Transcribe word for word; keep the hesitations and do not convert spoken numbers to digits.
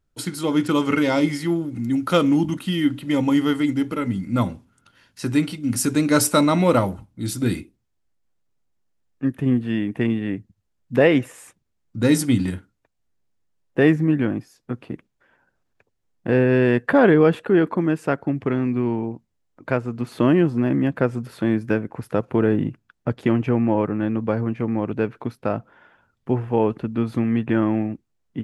novecentos e noventa e nove reais e um, e um canudo que, que minha mãe vai vender pra mim. Não. Você tem que, você tem que gastar na moral, isso daí. Entendi, entendi. Dez, Dez milha. dez milhões. Ok. É, cara, eu acho que eu ia começar comprando a Casa dos Sonhos, né? Minha Casa dos Sonhos deve custar por aí, aqui onde eu moro, né? No bairro onde eu moro, deve custar por volta dos um milhão